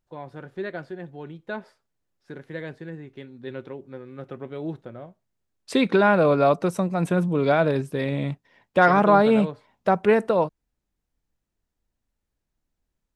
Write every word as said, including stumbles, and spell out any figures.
cuando se refiere a canciones bonitas, se refiere a canciones de, que, de nuestro, de nuestro propio gusto, ¿no? Sí, claro, la otra son canciones vulgares de te ¿Cuál te agarro gustan a ahí, vos? te aprieto,